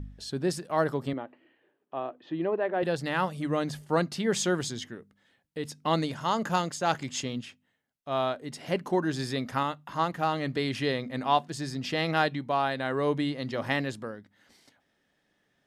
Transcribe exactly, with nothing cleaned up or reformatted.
So this article came out. Uh, so you know what that guy does now? He runs Frontier Services Group. It's on the Hong Kong Stock Exchange. Uh, its headquarters is in Con- Hong Kong and Beijing, and offices in Shanghai, Dubai, Nairobi, and Johannesburg.